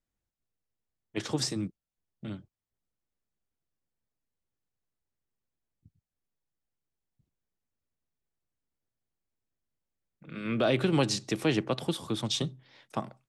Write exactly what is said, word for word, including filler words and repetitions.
Mais je trouve que c'est une... Hmm. Hmm, Bah écoute, moi des des fois j'ai pas trop ce ressenti. Enfin,